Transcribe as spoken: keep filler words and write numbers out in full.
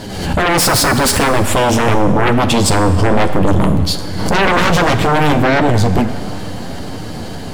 And also, so discounted fees on mortgages and home equity loans. I would imagine that community involvement is a big